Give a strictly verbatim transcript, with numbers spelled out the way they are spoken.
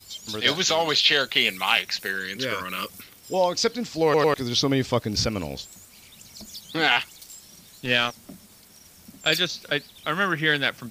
It was always Cherokee in my experience yeah. growing up. Well, except in Florida, because there's so many fucking Seminoles. Yeah. Yeah. I just, I, I remember hearing that from